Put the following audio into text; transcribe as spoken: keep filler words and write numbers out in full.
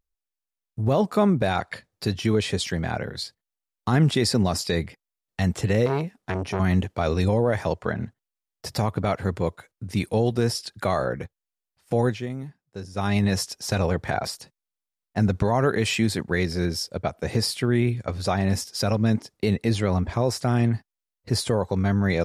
Welcome back to Jewish History Matters. I'm Jason Lustig, and today I'm joined by Leora Helprin to talk about her book, The Oldest Guard, Forging the Zionist Settler Past, and the broader issues it raises about the history of Zionist settlement in Israel and Palestine, historical memory